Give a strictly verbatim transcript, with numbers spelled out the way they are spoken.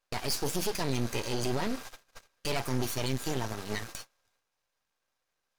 Específicamente el diván era con diferencia la dominante.